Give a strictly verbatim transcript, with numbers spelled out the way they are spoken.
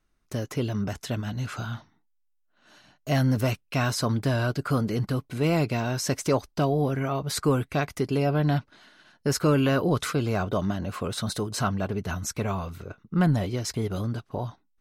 till en bättre människa. En vecka som död kunde inte uppväga sextioåtta år av skurkaktigt leverne. Det skulle åtskilliga av de människor som stod samlade vid hans grav med nöje skriva under på.